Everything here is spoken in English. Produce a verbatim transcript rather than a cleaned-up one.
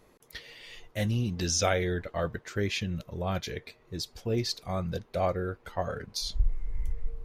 Any desired arbitration logic is placed on the daughter cards.